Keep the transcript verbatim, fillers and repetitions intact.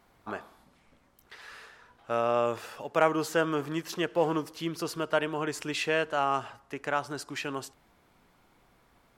Uh, opravdu jsem vnitřně pohnut tím, co jsme tady mohli slyšet a ty krásné zkušenosti.